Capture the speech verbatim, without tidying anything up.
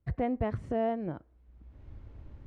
certaines personnes